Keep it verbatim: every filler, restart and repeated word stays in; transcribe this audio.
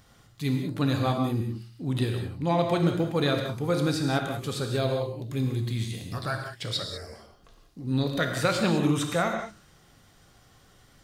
tým úplne hlavným úderom. No ale poďme po poriadku. Povedzme si najprv, čo sa dialo uplynulý týždeň. No tak, čo sa dialo? No tak začnem od Ruska.